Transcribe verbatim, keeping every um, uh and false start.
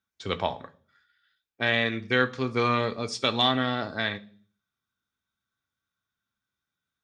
to the polymer. And they're the uh, Svetlana and